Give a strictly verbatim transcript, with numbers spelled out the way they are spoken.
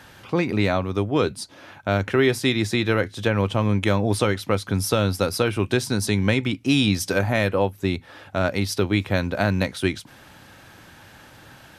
completely out of the woods. Uh, Korea C D C Director General Chung Eun-kyung also expressed concerns that social distancing may be eased ahead of the uh, Easter weekend and next week's